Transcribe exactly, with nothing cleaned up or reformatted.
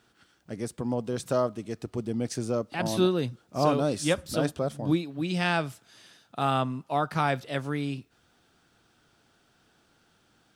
I guess, promote their stuff. They get to put their mixes up. Absolutely. On, oh, so, nice. Yep. Nice so platform. We we have um, archived every